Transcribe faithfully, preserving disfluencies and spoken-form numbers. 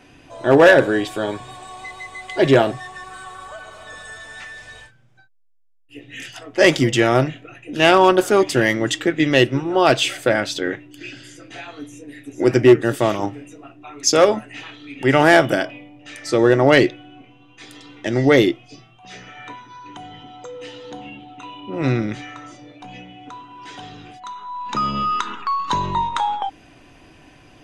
Or wherever he's from. Hi, John. Thank you, John. Now on to filtering, which could be made much faster with the Buchner funnel. So, we don't have that. So we're gonna wait. And wait. Hmm.